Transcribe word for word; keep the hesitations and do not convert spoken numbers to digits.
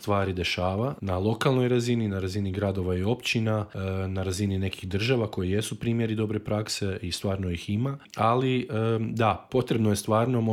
stvari dešava na lokalnoj razini, na razini gradova i općina, na razini nekih država koje jesu primjeri dobre prakse i stvarno ih ima, ali da, potrebno je stvarno